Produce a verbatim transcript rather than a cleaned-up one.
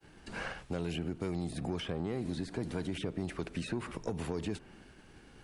Należy wypełnić zgłoszenie i uzyskać dwadzieścia pięć podpisów w obwodzie.